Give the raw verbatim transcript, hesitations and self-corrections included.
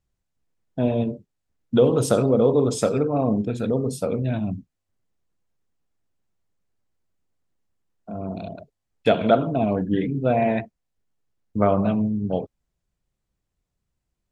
Ờ, đố lịch sử và đố tôi lịch sử đúng không? Tôi sẽ đố lịch sử nha. Ờ, trận đánh nào diễn ra vào năm một